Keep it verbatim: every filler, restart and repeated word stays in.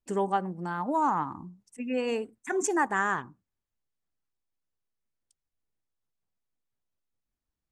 들어가는구나. 와, 되게 참신하다.